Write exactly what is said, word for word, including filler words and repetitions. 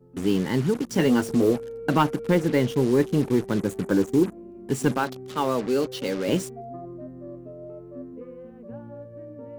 and he'll be telling us more about the Presidential Working Group on Disability, the Sabat Power Wheelchair Race,